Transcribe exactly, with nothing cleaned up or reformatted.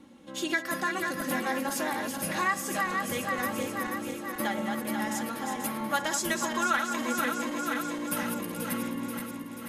日が傾く暗がりの空にカラスが飛んでいくだけ。誰も当てないその風、私の心は光る。